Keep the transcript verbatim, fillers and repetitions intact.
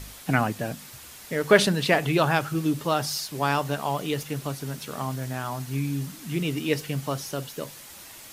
And I like that. Here, a question in the chat. Do y'all have Hulu Plus? Wild that all E S P N Plus events are on there now. Do you, do you need the E S P N Plus sub still?